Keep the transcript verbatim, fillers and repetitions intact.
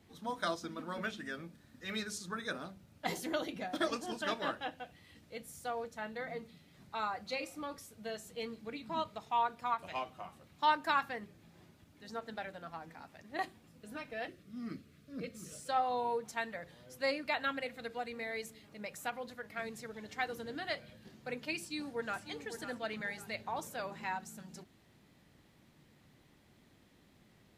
Smokehouse in Monroe, Michigan. Amy, this is pretty good, huh? It's really good. let's let's go for it. It's so tender, and uh, Jay smokes this in, what do you call it? The hog coffin. The hog coffin. Hog coffin. There's nothing better than a hog coffin. Isn't that good? Mm. It's so tender. So they got nominated for their Bloody Marys. They make several different kinds here. We're going to try those in a minute. But in case you were not interested in Bloody Marys, they also have some